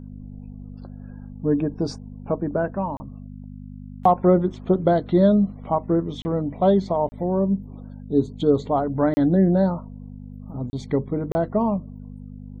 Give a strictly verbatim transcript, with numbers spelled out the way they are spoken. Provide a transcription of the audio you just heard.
We'll get this puppy back on. Pop rivets put back in. Pop rivets are in place, all four of them. It's just like brand new now. I'll just go put it back on.